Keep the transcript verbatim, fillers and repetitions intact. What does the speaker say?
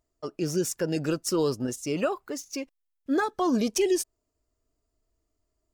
изысканной грациозности и легкости, на пол летели